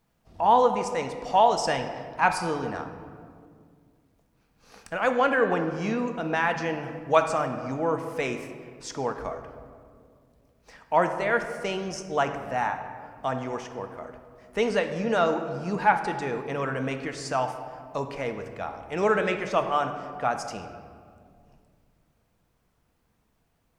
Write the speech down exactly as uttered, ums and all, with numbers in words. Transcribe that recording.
All of these things, Paul is saying, absolutely not. And I wonder, when you imagine what's on your faith scorecard, are there things like that on your scorecard? Things that you know you have to do in order to make yourself okay with God, in order to make yourself on God's team.